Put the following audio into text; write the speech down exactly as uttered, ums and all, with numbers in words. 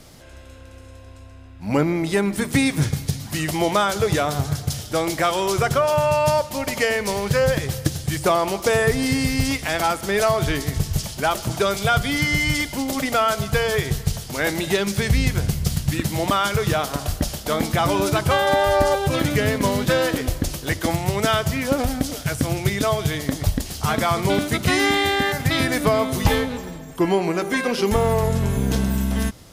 Moi j'aime faire vivre, vivre mon maloya, dans le carreau d'accord pour liguer manger. Juste dans mon pays, un race mélangé, la foule donne la vie pour l'humanité. Moi j'aime faire vivre, vivre mon maloya, dans le carreau d'accord pour liguer manger. Les comme mon nature, elles sont mélangées, regarde mon fikir, il est va fouiller, comment on l'a vu dans le chemin.